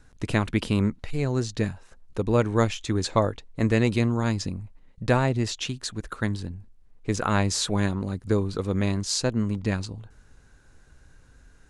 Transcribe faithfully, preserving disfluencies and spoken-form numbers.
The Count became pale as death. The blood rushed to his heart, and then again rising, dyed his cheeks with crimson. His eyes swam like those of a man suddenly dazzled.